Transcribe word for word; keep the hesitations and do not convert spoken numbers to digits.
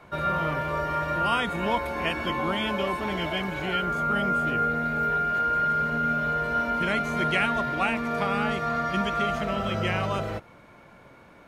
Uh, live look at the grand opening of M G M Springfield. Tonight's the Gala Black Tie, invitation-only gala.